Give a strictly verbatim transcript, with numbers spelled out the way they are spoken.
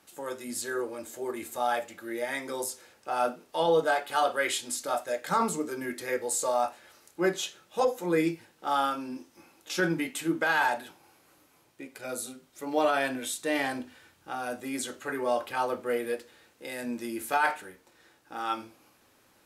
for the zero and forty-five degree angles. Uh, all of that calibration stuff that comes with a new table saw, which hopefully um, shouldn't be too bad, because from what I understand, uh, these are pretty well calibrated in the factory. Um,